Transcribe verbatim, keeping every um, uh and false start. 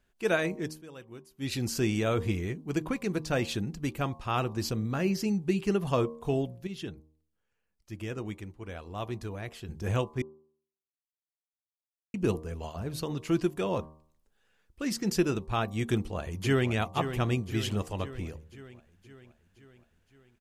G'day, it's Phil Edwards, Vision C E O here, with a quick invitation to become part of this amazing beacon of hope called Vision. Together we can put our love into action to help people rebuild their lives on the truth of God. Please consider the part you can play during our upcoming Vision-a-thon appeal.